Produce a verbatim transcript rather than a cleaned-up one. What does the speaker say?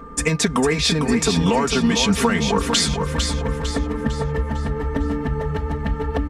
Integration into larger mission frameworks.